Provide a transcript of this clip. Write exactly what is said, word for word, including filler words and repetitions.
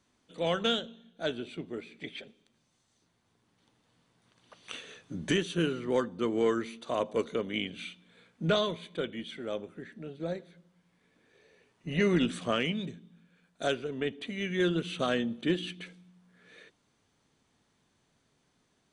corner as a superstition. This is what the word sthapaka means. Now study Sri Ramakrishna's life. You will find, as a material scientist,